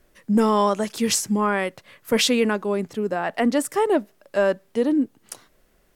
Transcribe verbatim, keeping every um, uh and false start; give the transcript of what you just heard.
no, like you're smart. For sure you're not going through that. And just kind of uh, didn't